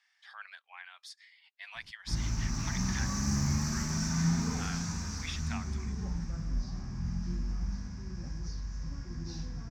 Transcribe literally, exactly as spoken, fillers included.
tournament lineups. And like you were saying, putting that through, uh, we should talk to him.